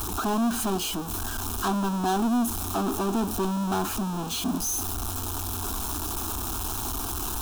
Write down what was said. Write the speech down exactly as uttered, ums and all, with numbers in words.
craniofacial abnormalities or other brain malformations.